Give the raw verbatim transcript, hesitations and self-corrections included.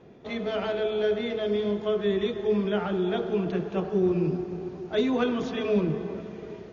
كتب على الذين من قبلكم لعلكم تتقون. أيها المسلمون،